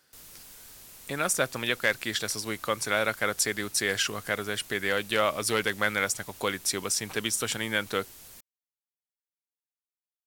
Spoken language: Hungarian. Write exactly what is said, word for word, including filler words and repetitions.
Én azt látom, hogy akár ki is lesz az új kancellár, akár a cé dé u cé es u, akár az es pé dé adja, a zöldek benne lesznek a koalícióba szinte biztosan, innentől